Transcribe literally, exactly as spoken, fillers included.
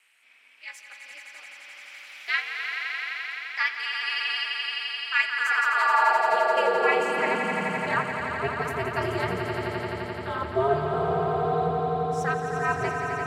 Ya seperti itu. Dan tadi pagi saya sudah bikin request ya, request dari kalian. Mohon subscribe